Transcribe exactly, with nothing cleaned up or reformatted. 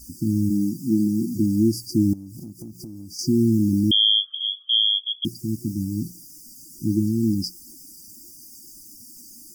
than we might be used to. In fact, I was seeing the talk about again this